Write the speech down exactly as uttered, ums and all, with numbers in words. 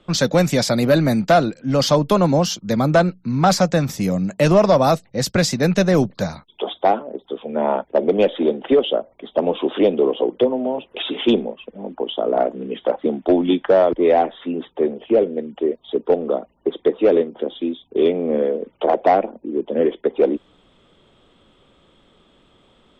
consecuencias a nivel mental. Los autónomos demandan más atención. Eduardo Abad es presidente de UPTA. Esto está, esto es una pandemia silenciosa que estamos sufriendo los autónomos. Exigimos, ¿no?, pues a la administración pública que asistencialmente se ponga especial énfasis en eh, tratar y de tener especialistas